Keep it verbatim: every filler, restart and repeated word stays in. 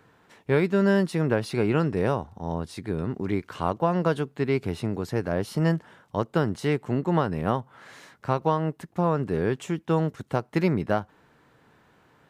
여의도는 지금 날씨가 이런데요. 어, 지금 우리 가광 가족들이 계신 곳의 날씨는 어떤지 궁금하네요. 가광 특파원들 출동 부탁드립니다.